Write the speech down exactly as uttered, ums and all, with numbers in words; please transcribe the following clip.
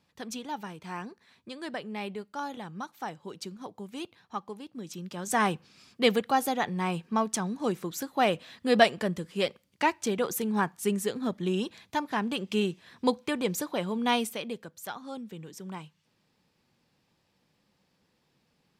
thậm chí là vài tháng. Những người bệnh này được coi là mắc phải hội chứng hậu Covid hoặc Covid mười chín kéo dài. Để vượt qua giai đoạn này, mau chóng hồi phục sức khỏe, người bệnh cần thực hiện các chế độ sinh hoạt, dinh dưỡng hợp lý, thăm khám định kỳ. Mục tiêu điểm sức khỏe hôm nay sẽ đề cập rõ hơn về nội dung này.